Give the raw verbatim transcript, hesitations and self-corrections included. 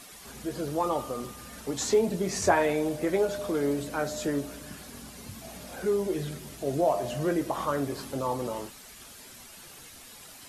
This is one of them, which seem to be saying, giving us clues as to who is or what is really behind this phenomenon.